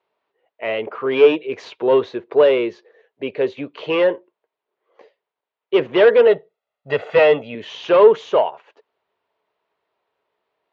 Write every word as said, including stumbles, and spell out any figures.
and create explosive plays, because you can't, if they're going to defend you so soft,